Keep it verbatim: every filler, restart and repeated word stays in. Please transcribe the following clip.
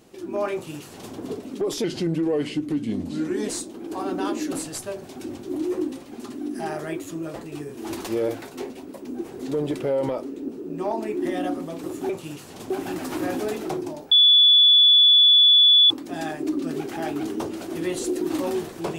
Good morning, Keith. What system do you raise your pigeons? We raise on a natural system, uh, right throughout the year. Yeah. When do you pair them up? Normally pair up about the fourteenth, fourteenth of February. Uh, when you kind. If it's too cold,